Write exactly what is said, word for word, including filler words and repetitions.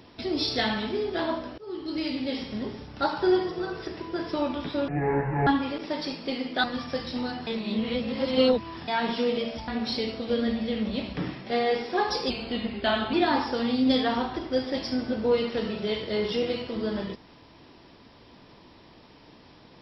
Bütün işlemleri rahatlıkla uygulayabilirsiniz. Hastalarımızın sıklıkla sorduğu sorulardan biri saç ektirikten saçımı yüreğine veya jöletten bir şey kullanabilir miyim? Ee, saç ektirdikten bir ay sonra yine rahatlıkla saçınızı boyatabilir, jöle kullanabilir.